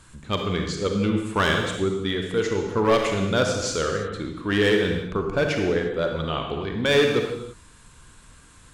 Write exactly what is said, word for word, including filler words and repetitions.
Companies of New France with the official corruption necessary to create and perpetuate that monopoly made the